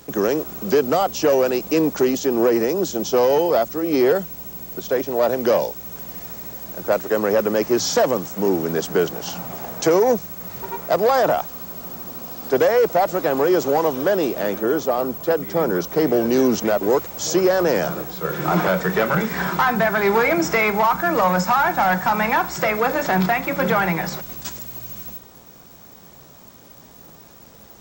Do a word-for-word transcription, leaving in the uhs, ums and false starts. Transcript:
Did not show any increase in ratings, and so after a year, the station let him go. And Patrick Emery had to make his seventh move in this business to Atlanta. Today, Patrick Emery is one of many anchors on Ted Turner's cable news network, C N N. I'm Patrick Emery. I'm Beverly Williams. Dave Walker, Lois Hart are coming up. Stay with us, and thank you for joining us.